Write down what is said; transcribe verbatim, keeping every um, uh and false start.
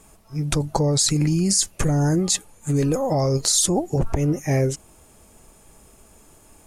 The Gosselies branch will also open as